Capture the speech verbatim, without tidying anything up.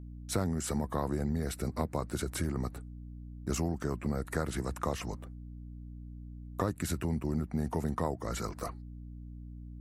sängyssä makaavien miesten apaattiset silmät ja sulkeutuneet kärsivät kasvot. Kaikki se tuntui nyt niin kovin kaukaiselta.